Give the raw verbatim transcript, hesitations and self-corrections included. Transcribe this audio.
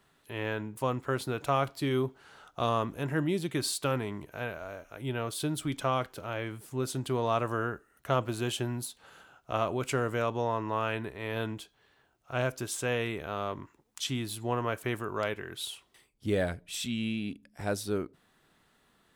and fun person to talk to. Um, and her music is stunning. I, I, you know, since we talked, I've listened to a lot of her compositions, uh, which are available online. And I have to say, um, she's one of my favorite writers. Yeah, she has a